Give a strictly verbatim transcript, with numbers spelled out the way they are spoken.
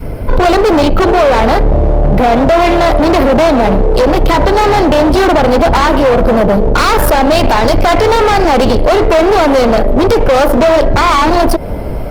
പുലമ്പി നിൽക്കുമ്പോഴാണ് ഖണ്ഡവണ്ണ് നിന്റെ ഹൃദയം വേണം എന്ന് കട്ടനാമാൻ ബെഞ്ചിയോട് പറഞ്ഞത് ആകെ ഓർക്കുന്നത്. ആ സമയത്താണ് കട്ടനാമാൻ അരികിൽ ഒരു പെണ്ണ് വന്നതെന്ന് നിന്റെ ക്രോസ് ബോൾ ആ ആണി വെച്ച്